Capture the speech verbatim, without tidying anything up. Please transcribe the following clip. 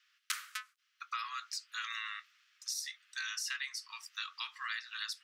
about um, the, the settings of the operator that has